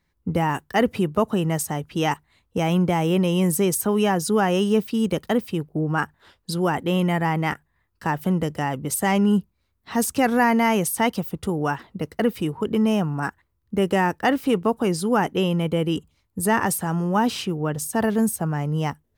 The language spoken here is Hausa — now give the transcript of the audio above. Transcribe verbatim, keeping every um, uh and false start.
da ƙarfe bakwai na safiya, yayin da yanayin zai sauya zuwa yayyafi da ƙarfe goma zuwa ɗaya na rana, kafin daga bisani hasken rana ya sake fitowa da ƙarfe huɗu na yamma. Daga ƙarfe bakwai zuwa ɗaya na dare za a samu washewar sararin samaniya.